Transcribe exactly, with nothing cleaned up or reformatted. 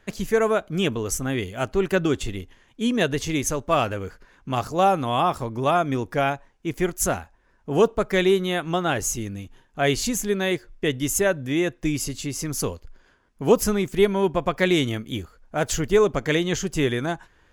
У Хеферова не было сыновей, а только дочери. Имя дочерей Салпаадовых – Махла, Ноах, Огла, Милка и Ферца. Вот поколение Манассиины, а исчислено их пятьдесят две тысячи семьсот. Вот сыны Ефремовы по поколениям их. От Шутела поколение Шутелина,